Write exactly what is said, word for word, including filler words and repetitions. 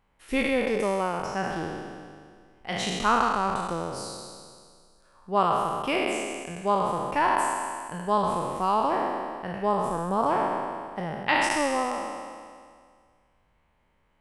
Fear is all out temple, and she pounded on the doors. One for kids, and one for cats, and one for father, and one for mother, and an extra one